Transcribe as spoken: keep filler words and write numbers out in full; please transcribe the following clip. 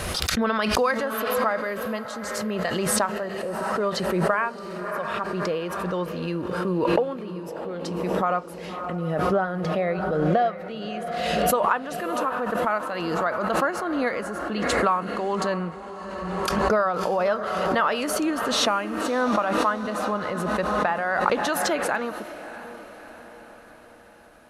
One of my gorgeous subscribers mentioned to me that Lee Stafford is a cruelty-free brand, so happy days for those of you who only use cruelty-free products and you have blonde hair, you will love these. So I'm just going to talk about the products that I use, right? Well, the first one here is this Bleach Blonde Golden Girl Oil. Now, I used to use the Shine Serum, but I find this one is a bit better. It just takes any of the